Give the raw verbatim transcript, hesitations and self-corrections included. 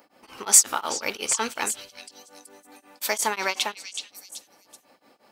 Most of all, where do you come from? First time I read Trump.